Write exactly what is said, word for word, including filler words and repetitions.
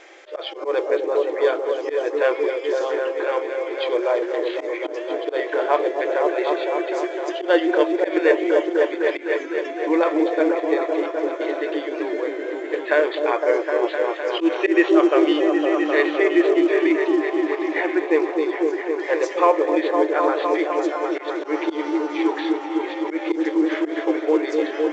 As you know the personal C V, using the time for you to come into your life so that you can have a better relationship with him, so that you can permanently roller coaster mentality is taking you nowhere. The times are very close. So say this after me and say this in faith with everything within you. And the power of the Holy Spirit as I speak is breaking you yokes, is breaking people free from bondage.